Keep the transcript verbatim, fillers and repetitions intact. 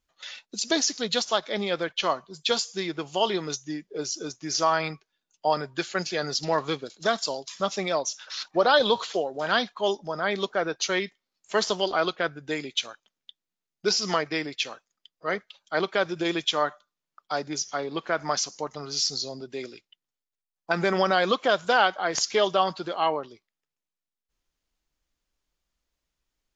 It's basically just like any other chart. It's just the, the volume is, de, is, is designed on it differently and is more vivid. That's all, nothing else. What I look for when I call when I look at a trade, first of all, I look at the daily chart. This is my daily chart, right? I look at the daily chart. I, I look at my support and resistance on the daily. And then when I look at that, I scale down to the hourly.